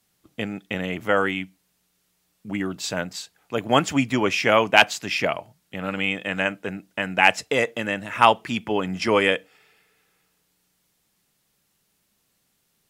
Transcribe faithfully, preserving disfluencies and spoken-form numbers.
in in a very weird sense. Like once we do a show, that's the show. You know what I mean? And then and, and that's it. And then how people enjoy it